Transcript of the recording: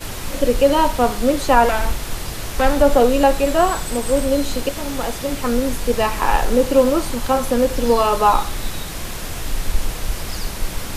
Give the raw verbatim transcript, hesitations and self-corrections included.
متر كده، فبنمشي على فرندة طويلة كده، المفروض نمشي كده. هم قاسمين حمام السباحة متر ونص وخمسة متر ورا بعض.